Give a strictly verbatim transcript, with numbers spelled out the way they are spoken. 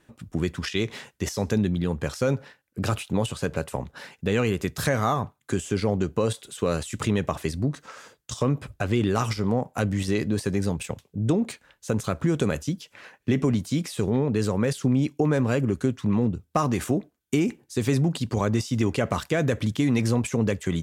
Vous pouvez toucher des centaines de millions de personnes gratuitement sur cette plateforme. D'ailleurs, il était très rare que ce genre de post soit supprimé par Facebook. Trump avait largement abusé de cette exemption. Donc, ça ne sera plus automatique. Les politiques seront désormais soumis aux mêmes règles que tout le monde par défaut. Et c'est Facebook qui pourra décider au cas par cas d'appliquer une exemption d'actualité